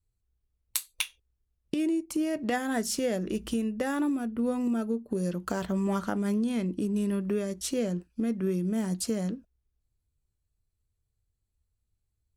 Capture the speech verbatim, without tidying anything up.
In itye dano acel i kin dano madwong ma gukwero kato mwaka manyen i nino dwe acel me dwe me acel?